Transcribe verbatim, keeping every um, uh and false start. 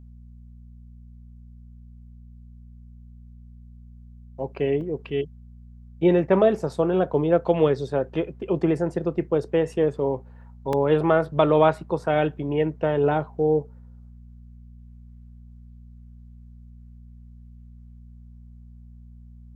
Okey, okey. Y en el tema del sazón en la comida, ¿cómo es? O sea, ¿qué utilizan cierto tipo de especies o o es más va lo básico, sal, pimienta, el ajo?